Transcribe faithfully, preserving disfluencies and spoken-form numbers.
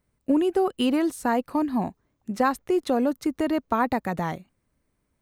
ᱩᱱᱤ ᱫᱚ ᱤᱨᱟᱹᱞ ᱥᱟᱭ ᱠᱷᱚᱱ ᱦᱚᱸ ᱡᱟᱹᱥᱛᱤ ᱪᱚᱞᱚᱛ ᱪᱤᱛᱟᱹᱨ ᱨᱮ ᱯᱟᱴᱷ ᱟᱠᱟᱫᱟᱭ ᱾